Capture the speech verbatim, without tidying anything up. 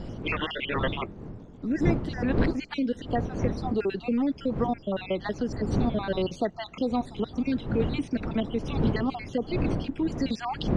Vous êtes le président de cette association de, de Montauban. Euh, L'association euh, s'appelle Présence et Loisement du Colis. Ma première question, évidemment, vous savez qu'est-ce qui pousse des gens qui